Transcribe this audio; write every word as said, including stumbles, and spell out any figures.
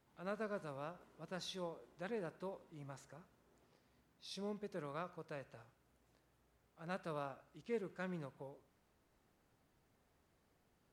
あなた方は私を誰だと言いますか？シモン・ペテロが答えた。あなたは生ける神の子、